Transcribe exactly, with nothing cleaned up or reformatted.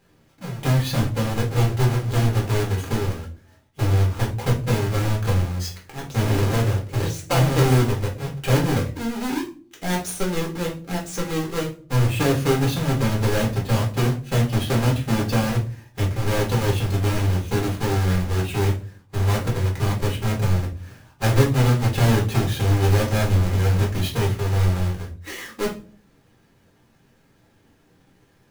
do something that they didn't do the day before. You know, quite quickly run things. Absolutely. Respond a little bit. Totally. Mm-hmm. Absolutely. Absolutely. Well, Sheriff Ferguson, we've been a delight to talk to. Thank you so much for your time, and congratulations again on your thirty-four year anniversary. Remarkable accomplishment, and I hope you don't retire too soon. We love having you here. I hope you stay for a while longer. Well,